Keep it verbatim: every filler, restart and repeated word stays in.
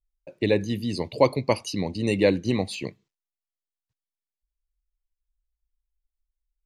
et la divise en trois compartiments d'inégales dimensions.